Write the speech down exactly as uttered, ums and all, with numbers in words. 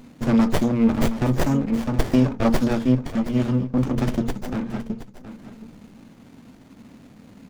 Formationen an Panzern, Infanterie, Artillerie, Parieren und Unterstützungseinheiten.